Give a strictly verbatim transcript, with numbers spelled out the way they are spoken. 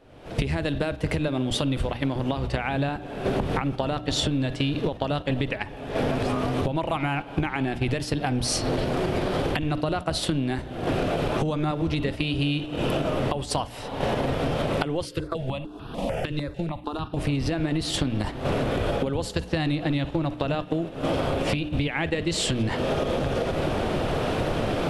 في هذا الباب تكلم المصنف رحمه الله تعالى عن طلاق السنة وطلاق البدعة، ومر معنا في درس الأمس أن طلاق السنة هو ما وجد فيه أوصاف. الوصف الأول أن يكون الطلاق في زمن السنة، والوصف الثاني أن يكون الطلاق في بعدد السنة.